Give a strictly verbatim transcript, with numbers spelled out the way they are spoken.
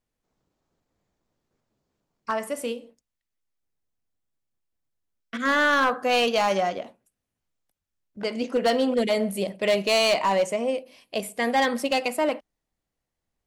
A veces sí. Ah, ok, ya, ya, ya. De- disculpa mi ignorancia, pero es que a veces es, es tanta la música que sale.